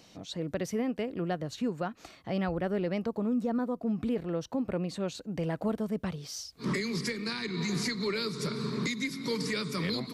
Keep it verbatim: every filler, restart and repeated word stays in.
El presidente Lula da Silva ha inaugurado el evento con un llamado a cumplir los compromisos del Acuerdo de París. En un escenario de inseguranza y desconfianza mutua.